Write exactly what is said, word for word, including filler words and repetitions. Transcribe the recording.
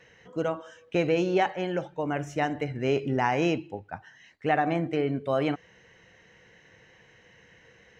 que veía en los comerciantes de la época. Claramente todavía no